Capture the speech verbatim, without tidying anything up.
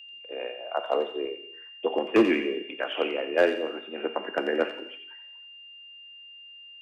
eh, a través de, do Concello e, e da solidaridade dos veciños de Ponte Caldelas, pois,